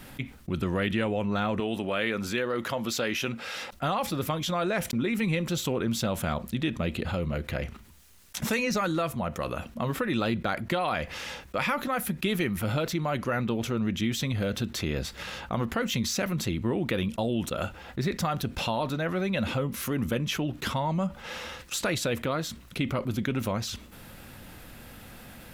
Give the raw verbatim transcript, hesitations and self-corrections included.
with the radio on loud all the way and zero conversation. And after the function, I left him, leaving him to sort himself out. He did make it home okay. The thing is, I love my brother. I'm a pretty laid-back guy. But how can I forgive him for hurting my granddaughter and reducing her to tears? I'm approaching seventy. We're all getting older. Is it time to pardon everything and hope for eventual karma? Stay safe, guys. Keep up with the good advice.